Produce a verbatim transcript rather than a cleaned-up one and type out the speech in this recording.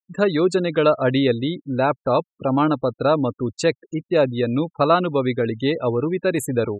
ವಿವಿಧ ಯೋಜನೆಗಳ ಅಡಿಯಲ್ಲಿ ಲ್ಯಾಪ್ಟಾಪ್, ಪ್ರಮಾಣಪತ್ರ ಮತ್ತು ಚೆಕ್ ಇತ್ಯಾದಿಯನ್ನು ಫಲಾನುಭವಿಗಳಿಗೆ ಅವರು ವಿತರಿಸಿದರು.